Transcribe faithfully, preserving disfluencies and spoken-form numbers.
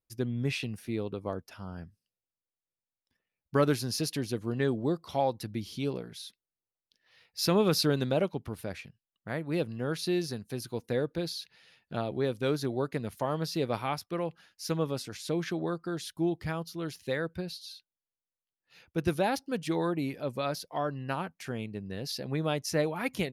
the mission field of our time. Brothers and sisters of Renew, we're called to be healers. Some of us are in the medical profession, right? We have nurses and physical therapists. Uh, we have those who work in the pharmacy of a hospital. Some of us are social workers, school counselors, therapists. But the vast majority of us are not trained in this. And we might say, well, I can't